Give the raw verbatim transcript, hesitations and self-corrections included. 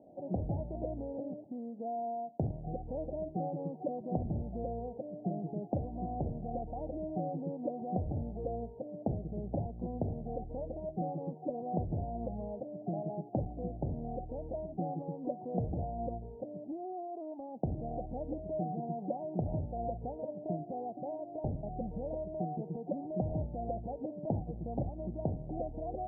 Obrigado, bem merecida. Tô cantando seu bandido. Eu sou seu marido, ela tá de olho no gatilho. Quer fechar comigo, tô cantando seu ladrão. Mas ela tem peitinho, tenta cama no cordão. Dinheiro macio, ela pede perdão, ela vai e volta. Ela quer na frente, ela quer atrás. É que geralmente eu tô de meia, ela sai de pé, chama no gato e entra na